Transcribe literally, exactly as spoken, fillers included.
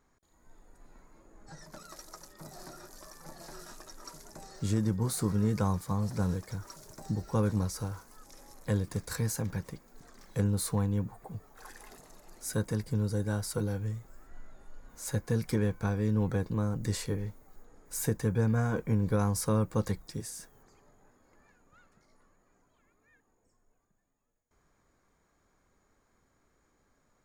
J'ai de beaux souvenirs d'enfance dans le camp, beaucoup avec ma sœur. Elle était très sympathique. Elle nous soignait beaucoup. C'est elle qui nous aidait à se laver. C'est elle qui avait pavé nos vêtements déchirés. C'était vraiment une grande sœur protectrice.